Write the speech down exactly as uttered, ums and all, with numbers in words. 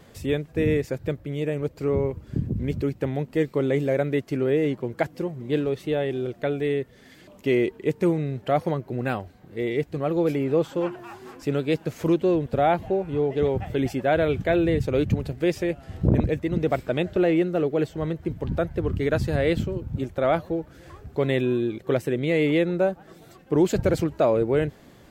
Presidente Sebastián Piñera y nuestro ministro Cristian Monker con la Isla Grande de Chiloé y con Castro, bien lo decía el alcalde, que este es un trabajo mancomunado. Eh, esto no es algo veleidoso, sino que esto es fruto de un trabajo. Yo quiero felicitar al alcalde, se lo he dicho muchas veces, él tiene un departamento de la vivienda, lo cual es sumamente importante porque gracias a eso y el trabajo con, el, con la Seremía de Vivienda produce este resultado de poder